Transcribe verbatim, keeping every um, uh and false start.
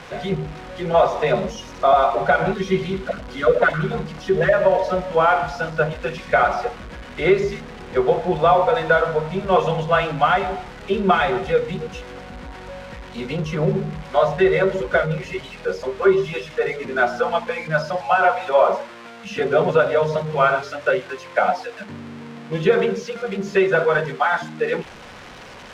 aqui que nós temos uh, o caminho de Rita, que é o caminho que te leva ao Santuário de Santa Rita de Cássia. Esse, eu vou pular o calendário um pouquinho, nós vamos lá em maio. Em maio, dia vinte e vinte e um, nós teremos o caminho de Rita. São dois dias de peregrinação, uma peregrinação maravilhosa. E chegamos ali ao Santuário de Santa Rita de Cássia, né? No dia vinte e cinco e vinte e seis agora de março, teremos